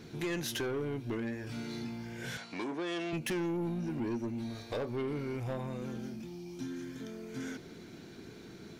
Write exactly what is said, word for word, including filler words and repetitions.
against her breast, moving to the rhythm of her heart.